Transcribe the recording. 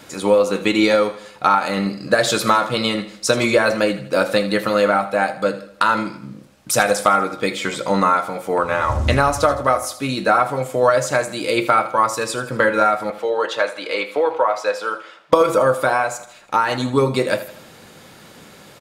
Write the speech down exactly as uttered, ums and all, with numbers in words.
as well as the video, uh, and that's just my opinion. Some of you guys may uh, think differently about that, but I'm satisfied with the pictures on the iPhone four now. And now let's talk about speed. The iPhone four S has the A five processor compared to the iPhone four, which has the A four processor. Both are fast, uh, and you will get a